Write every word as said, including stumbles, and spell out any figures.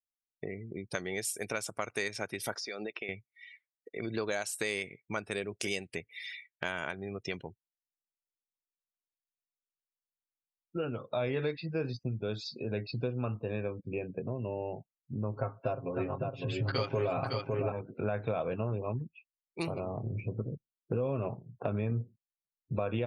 Eh, y también es entra esa parte de satisfacción de que, eh, lograste mantener un cliente, ah, al mismo tiempo. No, no, ahí el éxito es distinto, es, el éxito es mantener a un cliente, ¿no? No, no captarlo, No digamos. captarlo, Es un digamos. poco la, Correcto. la, la clave, ¿no? Digamos, para Ujú. nosotros. Pero bueno, también varía